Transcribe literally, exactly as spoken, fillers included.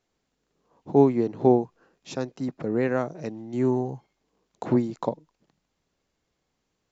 Ho Yuen Hoe Shanti Pereira and Neo Chwee Kok